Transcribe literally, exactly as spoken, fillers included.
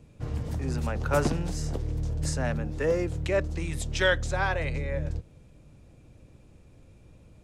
These are my cousins, Sam and Dave. Get these jerks out of here.